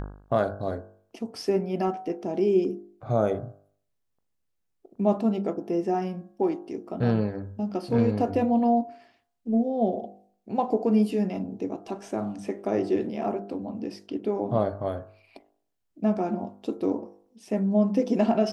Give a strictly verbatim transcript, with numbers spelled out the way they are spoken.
はいはい。曲線になってたり、はい。まあとにかくデザインっぽいっていうかうな、ん。なんかうそういう建ん。物も、まあここにじゅうねんではたくさん世界中にあると思うんですけど、はいはい。なんかあの、ちょっと専門的な話